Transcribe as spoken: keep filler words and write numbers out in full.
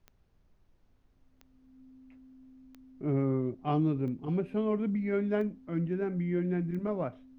Ee, anladım. Ama sen orada bir yönlen, önceden bir yönlendirme var.